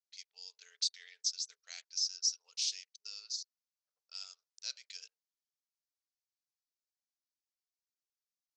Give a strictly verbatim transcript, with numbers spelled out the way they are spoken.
people, their experiences, their practices, and what shaped those. Um, that'd be good.